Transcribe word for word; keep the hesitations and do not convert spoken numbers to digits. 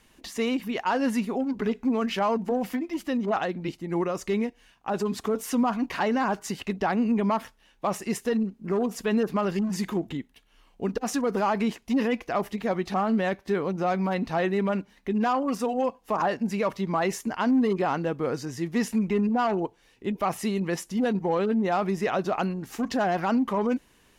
sehe ich, wie alle sich umblicken und schauen, wo finde ich denn hier eigentlich die Notausgänge? Also um es kurz zu machen, keiner hat sich Gedanken gemacht, was ist denn los, wenn es mal Risiko gibt? Und das übertrage ich direkt auf die Kapitalmärkte und sage meinen Teilnehmern, genauso verhalten sich auch die meisten Anleger an der Börse. Sie wissen genau, in was sie investieren wollen, ja, wie sie also an Futter herankommen.